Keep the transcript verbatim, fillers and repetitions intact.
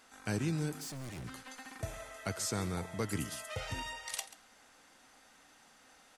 Арина Северинг, Оксана Багрий.